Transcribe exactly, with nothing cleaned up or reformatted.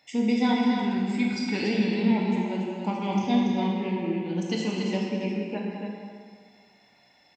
Je vais baiser un peu de dessus parce que eux, ils me demandent, tu vois. Quand je m'entraîne, je dois un peu rester sur des circuits réguliers.